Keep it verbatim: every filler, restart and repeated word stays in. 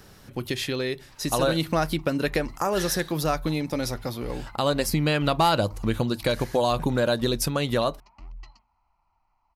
potěšili, sice ale... do nich mlátí pendrekem, ale zase jako v zákoně jim to nezakazujou. Ale nesmíme jim nabádat, abychom teďka jako Polákům neradili, co mají dělat.